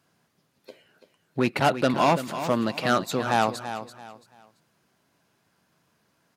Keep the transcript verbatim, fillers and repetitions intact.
We cut them off from the council house.